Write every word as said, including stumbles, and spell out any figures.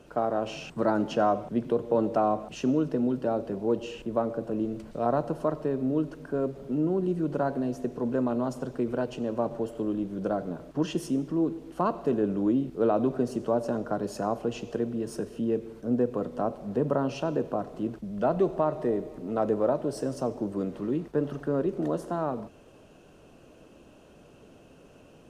Caraș, Vrancea, Victor Ponta și multe, multe alte voci, Ivan Cătălin, arată foarte mult că nu Liviu Dragnea este problema noastră, că îi vrea cineva postul lui Liviu Dragnea. Pur și simplu, faptele lui îl aduc în situația în care se află și trebuie să fie îndepărtat, debranșat de partid, dat deoparte în adevăratul sens al cuvântului, pentru că în ritmul ăsta